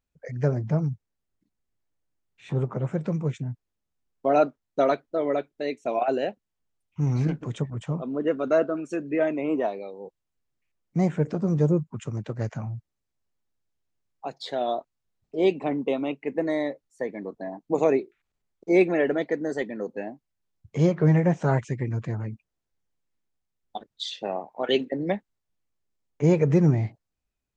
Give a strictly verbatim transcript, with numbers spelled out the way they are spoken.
एकदम एकदम। शुरू करो फिर तुम पूछना। बड़ा तड़कता भड़कता एक सवाल है। हम्म पूछो पूछो। अब मुझे पता है तुमसे दिया नहीं जाएगा वो। नहीं फिर तो तुम जरूर पूछो, मैं तो कहता हूँ। अच्छा, एक घंटे में कितने सेकंड होते हैं, वो सॉरी, एक मिनट में कितने सेकंड होते हैं? एक मिनट में साठ सेकंड होते हैं भाई। अच्छा, और एक दिन में? एक दिन में